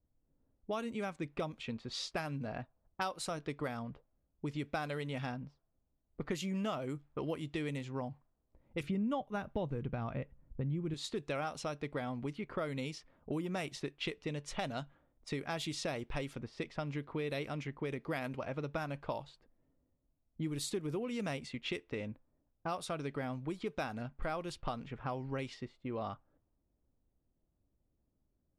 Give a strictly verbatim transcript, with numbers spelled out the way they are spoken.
Why didn't you have the gumption to stand there, outside the ground, with your banner in your hands? Because you know that what you're doing is wrong. If you're not that bothered about it, then you would have stood there outside the ground with your cronies, or your mates that chipped in a tenner to, as you say, pay for the six hundred quid, eight hundred quid, a grand, whatever the banner cost. You would have stood with all of your mates who chipped in, outside of the ground with your banner, proud as punch of how racist you are.